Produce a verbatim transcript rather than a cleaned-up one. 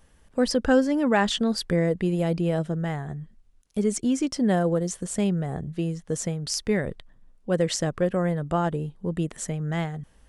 For supposing a rational spirit be the idea of a man, it is easy to know what is the same man, viz. the same spirit, whether separate or in a body, will be the same man.